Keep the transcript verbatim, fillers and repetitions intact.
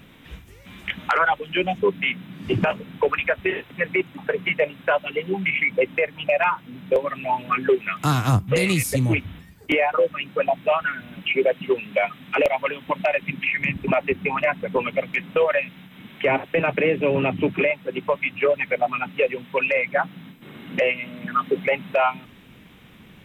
Allora, buongiorno a tutti. L'Istituto Comunicazione e Servizi, il preside è iniziato alle undici e terminerà intorno all'una. Ah, ah benissimo. Eh, chi è a Roma in quella zona ci raggiunga. Allora, volevo portare semplicemente una testimonianza come professore che ha appena preso una supplenza di pochi giorni per la malattia di un collega, è una supplenza